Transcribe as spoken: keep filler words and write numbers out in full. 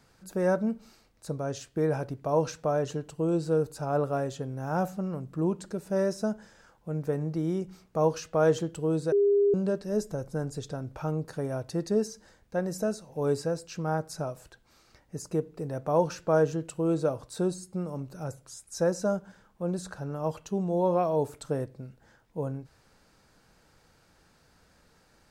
werden. Zum Beispiel hat die Bauchspeicheldrüse zahlreiche Nerven und Blutgefäße und wenn die Bauchspeicheldrüse entzündet ist, das nennt sich dann Pankreatitis, dann ist das äußerst schmerzhaft. Es gibt in der Bauchspeicheldrüse auch Zysten und Abszesse und es kann auch Tumore auftreten. Und